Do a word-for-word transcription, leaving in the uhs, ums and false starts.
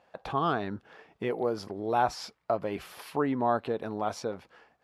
time, it was less of a free market and less of